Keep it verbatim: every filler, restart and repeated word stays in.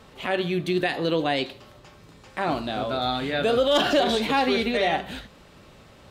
How do you do that little, like, I don't know. Uh, yeah, the, the little, like, how do you do that?